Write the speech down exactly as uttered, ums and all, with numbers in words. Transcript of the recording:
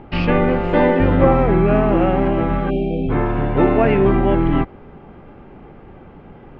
Chemin fond du roi, au royaume rempli